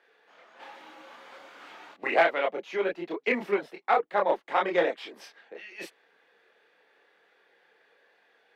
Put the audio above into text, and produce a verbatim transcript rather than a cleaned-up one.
We have an opportunity to influence the outcome of coming elections.